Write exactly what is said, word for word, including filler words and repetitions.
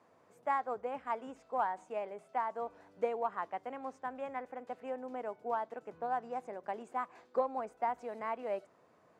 estado de Jalisco hacia el estado de Oaxaca. Tenemos también al Frente Frío número cuatro, que todavía se localiza como estacionario.